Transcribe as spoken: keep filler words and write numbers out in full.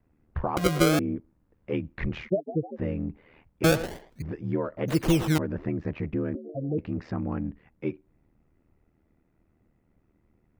probably a constructive thing if the, your education or the things that you're doing are making someone a